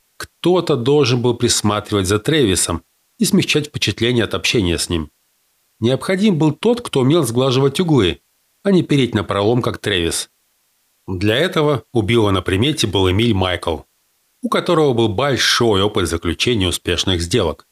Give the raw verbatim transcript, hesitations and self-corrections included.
Кто-то должен был присматривать за Трэвисом и смягчать впечатление от общения с ним. Необходим был тот, кто умел сглаживать углы, а не переть напролом, как Трэвис. Для этого у Билла на примете был Эмиль Майкл, у которого был большой опыт заключения успешных сделок.